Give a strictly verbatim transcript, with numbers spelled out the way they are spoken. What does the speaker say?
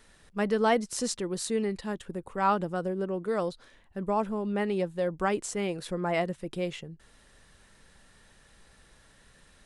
My delighted sister was soon in touch with a crowd of other little girls and brought home many of their bright sayings for my edification.